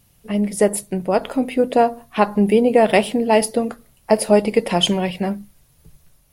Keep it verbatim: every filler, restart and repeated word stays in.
Eingesetzten Bordcomputer hatten weniger Rechenleistung als heutige Taschenrechner.